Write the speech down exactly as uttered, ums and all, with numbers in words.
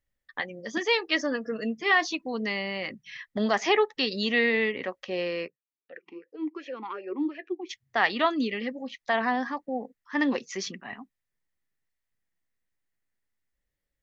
아닙니다. 선생님께서는 그럼 은퇴하시고는 뭔가 새롭게 일을 이렇게 이렇게 꿈꾸시거나 아, 이런 거 해보고 싶다, 이런 일을 해보고 싶다 하- 하고 하는 거 있으신가요?